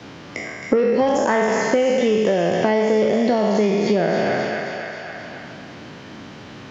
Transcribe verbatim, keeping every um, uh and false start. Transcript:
Reports are expected by the end of the year.